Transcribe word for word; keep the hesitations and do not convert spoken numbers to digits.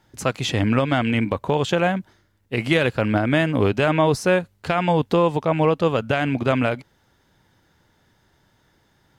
יצחקי שהם לא מאמנים בקור שלהם, הגיע לכאן מאמן, הוא יודע מה הוא עושה, כמה הוא טוב או כמה הוא לא טוב, עדיין מוקדם להגיד.